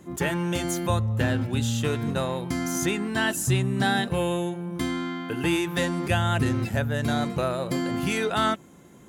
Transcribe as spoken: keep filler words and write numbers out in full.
Ten mitzvot that we should know. Sinai, Sinai, oh. Believe in God in heaven above, and here on